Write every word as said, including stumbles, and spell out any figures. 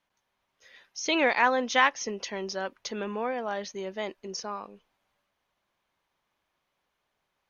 Singer Alan Jackson turns up to memorialize the event in song.